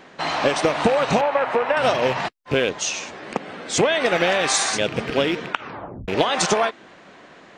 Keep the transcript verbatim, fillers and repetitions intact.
It's the fourth homer for Neto. Pitch. Swing and a miss. At the plate. He lines it to right.